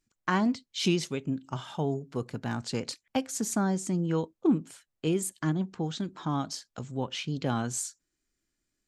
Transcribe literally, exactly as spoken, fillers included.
And she's written a whole book about it. Exercising your oomph is an important part of what she does.